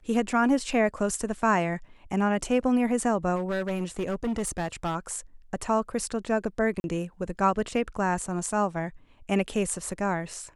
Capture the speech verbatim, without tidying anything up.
He had drawn his chair close to the fire, and on a table near his elbow were arranged the open dispatch box, a tall crystal jug of Burgundy with a goblet-shaped glass on a salver, and a case of cigars.